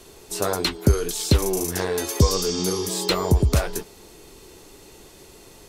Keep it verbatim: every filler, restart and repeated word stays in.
Time you could assume, handful of new stones, about to